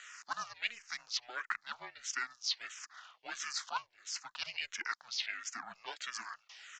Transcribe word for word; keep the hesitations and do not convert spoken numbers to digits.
One of the many things Mark could never understand in Smith was his fondness for getting into atmospheres that were not his own.